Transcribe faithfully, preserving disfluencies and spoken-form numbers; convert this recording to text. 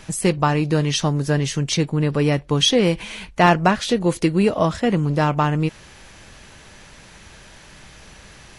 برای دانش آموزانشون چگونه باید باشه در بخش گفتگوی آخرمون در برنامه